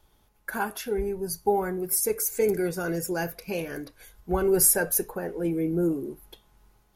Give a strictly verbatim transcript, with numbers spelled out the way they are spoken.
Cauchery was born with six fingers on his left hand; one was subsequently removed.